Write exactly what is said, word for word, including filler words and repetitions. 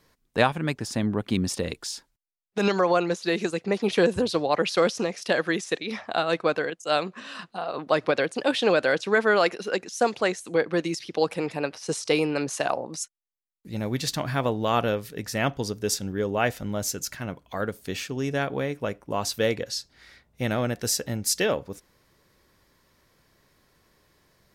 they often make the same rookie mistakes. The number one mistake is like making sure that there's a water source next to every city, uh, like whether it's um, uh, like whether it's an ocean, whether it's a river, like like some place where, where these people can kind of sustain themselves. You know, we just don't have a lot of examples of this in real life unless it's kind of artificially that way, like Las Vegas. You know, and at the and still with